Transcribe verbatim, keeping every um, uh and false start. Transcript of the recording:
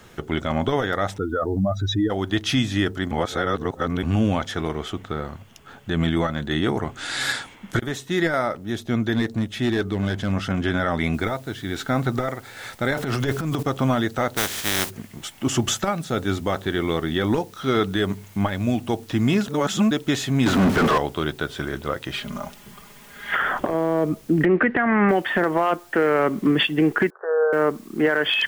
Republica Moldova, iar astăzi ar urma să se ia o decizie prin vărsarea nu a celor o sută de milioane de euro. Prevestirea este o îndeletnicire, domnule Cenuș, în general ingrată și riscantă, dar, dar iată, judecând după tonalitatea și substanța dezbaterilor, e loc de mai mult optimism sau de pesimism pentru autoritățile de la Chișinău? Din câte am observat și din cât iarăși